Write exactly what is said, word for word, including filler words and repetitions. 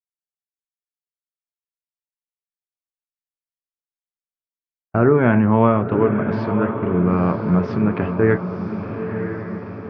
حلو، يعني هو يعتبر مقسم لك ال- مقسم لك احتياجك